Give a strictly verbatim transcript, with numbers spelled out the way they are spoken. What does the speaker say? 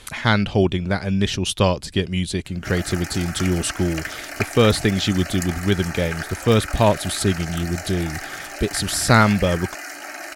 hand-holding that initial start to get music and creativity into your school, the first things you would do with rhythm games, the first parts of singing you would do, bits of samba,